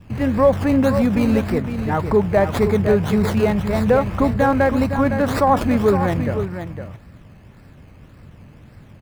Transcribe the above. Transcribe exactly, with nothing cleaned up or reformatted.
Then bro, fingers you be licking. Now cook that chicken till juicy and tender. Cook down that liquid, the sauce we will render.